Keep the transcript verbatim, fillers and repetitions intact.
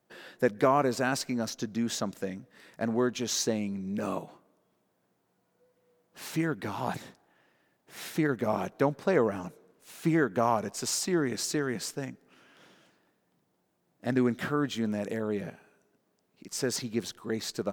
that God is asking us to do something and we're just saying no. Fear God. Fear God. Don't play around. Fear God. It's a serious, serious thing. And to encourage you in that area, it says he gives grace to the